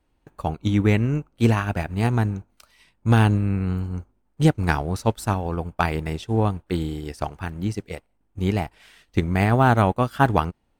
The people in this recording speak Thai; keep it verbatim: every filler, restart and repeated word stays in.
ของอีเวนต์กีฬาแบบนี้มันมันเงียบเหงาซบเซาลงไปในช่วงปีสองพันยี่สิบเอ็ดนี้แหละถึงแม้ว่าเราก็คาดหวัง